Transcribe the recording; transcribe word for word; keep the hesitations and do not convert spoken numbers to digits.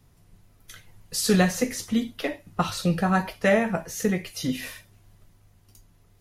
Cela s'explique par son caractère sélectif.